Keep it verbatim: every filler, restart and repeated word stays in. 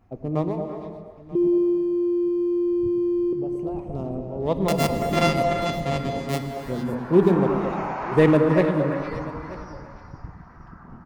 اكون ماما بس لا احنا بوظنا المفروض المفروض زي ما اديتك